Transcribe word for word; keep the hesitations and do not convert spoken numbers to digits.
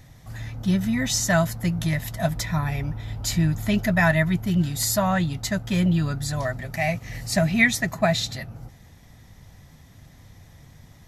Give yourself the gift of time to think about everything you saw, you took in, you absorbed, okay? So here's the question.